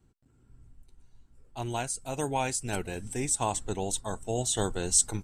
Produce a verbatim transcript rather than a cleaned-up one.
Unless otherwise noted, these hospitals are full-service, complete